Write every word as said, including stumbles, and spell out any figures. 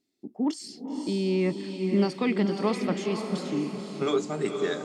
курс и насколько этот рост вообще искусственный? Ну, вот смотрите